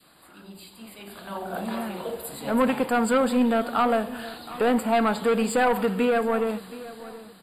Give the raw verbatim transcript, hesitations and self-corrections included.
initiatief heeft genomen om dat weer op te zetten. Dan moet ik het dan zo zien dat alle Bentheimers door diezelfde beer worden